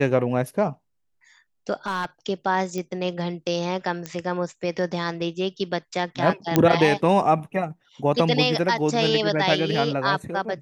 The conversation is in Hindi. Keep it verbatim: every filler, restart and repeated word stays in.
क्या करूंगा इसका? तो आपके पास जितने घंटे हैं कम से कम उस पे तो ध्यान दीजिए कि बच्चा क्या मैं कर पूरा रहा है। देता हूँ, अब क्या गौतम कितने, बुद्ध की तरह गोद अच्छा में ये लेके बैठा के ध्यान बताइए, लगा उसके आपका ऊपर?